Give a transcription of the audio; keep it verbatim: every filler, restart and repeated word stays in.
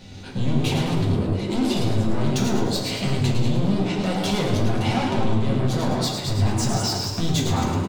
You can do it if you have the right tools and a community that cares about helping you get results. And that's us, B G Y.